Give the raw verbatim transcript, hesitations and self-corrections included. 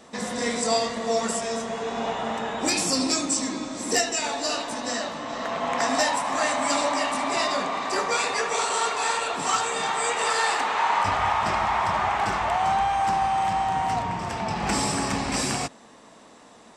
States Armed Forces, we salute you, send our love to them, and let's pray we all get together to rock and roll our man and party every day!